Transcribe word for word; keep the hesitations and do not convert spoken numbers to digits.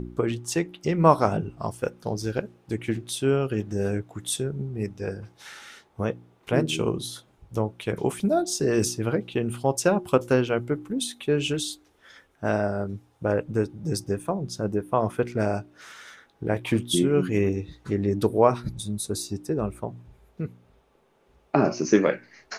politique et morale, en fait, on dirait, de culture et de coutumes et de... Ouais, plein de choses. Donc, euh, au final, c'est c'est vrai qu'une frontière protège un peu plus que juste euh, ben, de, de se défendre. Ça défend en fait la, la culture et, et les droits d'une société, dans le fond. Hmm. Ah, ça c'est vrai.